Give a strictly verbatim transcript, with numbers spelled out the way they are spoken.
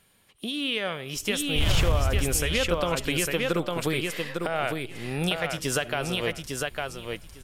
И, естественно, и, еще естественно, один совет еще о том, что если вдруг, том, вы, если вдруг а, вы не хотите заказывать, не хотите заказывать